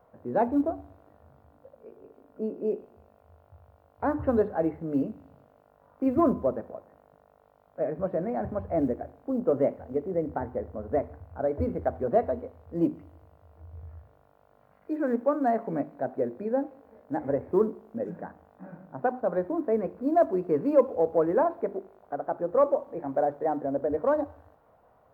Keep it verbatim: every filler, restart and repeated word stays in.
Ατιδάκι μου, οι, οι άξονες αριθμοί πηδούν πότε-πότε. Αριθμός εννέα, αριθμός έντεκα. Πού είναι το δέκα, γιατί δεν υπάρχει αριθμός δέκα. Άρα υπήρχε κάποιο δέκα και λείπει. Ίσως λοιπόν να έχουμε κάποια ελπίδα να βρεθούν μερικά. Αυτά που θα βρεθούν θα είναι εκείνα που είχε δει ο, ο Πολυλάς και που κατά κάποιο τρόπο είχαν περάσει τριάντα με τριάντα πέντε χρόνια